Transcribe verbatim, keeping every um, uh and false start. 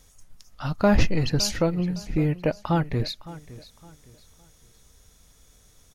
Akash is a struggling theatre artist.